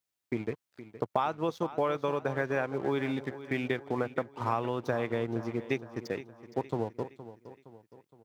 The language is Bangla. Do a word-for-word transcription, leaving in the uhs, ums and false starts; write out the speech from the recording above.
ফিল্ডে। তো পাঁচ বছর পরে ধরো দেখা যায় আমি ওই রিলেটেড ফিল্ডের কোন একটা ভালো জায়গায় নিজেকে দেখতে চাই প্রথমত।